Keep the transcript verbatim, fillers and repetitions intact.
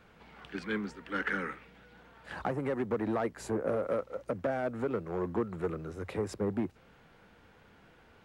His name is the Black Arrow. I think everybody likes a, a, a bad villain or a good villain, as the case may be.